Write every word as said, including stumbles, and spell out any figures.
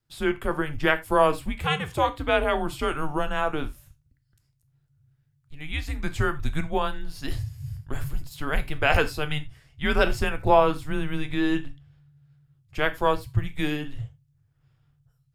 episode covering Jack Frost, we kind of talked about how we're starting to run out of, you know, using the term the good ones in reference to Rankin Bass. I mean, Year Without a Santa Claus, really, really good. Jack Frost, pretty good.